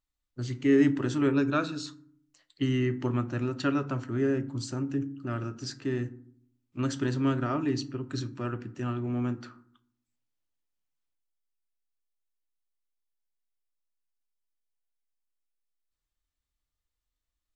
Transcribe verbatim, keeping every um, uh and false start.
Así que y por eso le doy las gracias y por mantener la charla tan fluida y constante. La verdad es que una experiencia muy agradable y espero que se pueda repetir en algún momento.